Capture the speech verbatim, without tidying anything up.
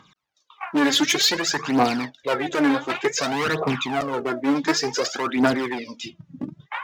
Nelle successive settimane, la vita nella Fortezza Nera continuò nuovamente senza straordinari eventi.